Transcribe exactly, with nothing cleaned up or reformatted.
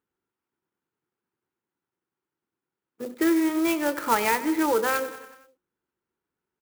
就是那个烤鸭，就是我当时